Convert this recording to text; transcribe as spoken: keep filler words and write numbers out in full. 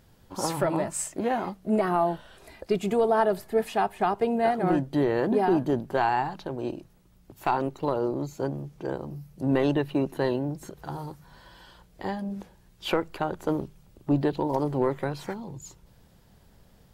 uh-huh. from this. Yeah. Now, did you do a lot of thrift shop shopping then? Or? We did. Yeah. We did that, and we found clothes and um, made a few things, uh, and shortcuts, and we did a lot of the work ourselves.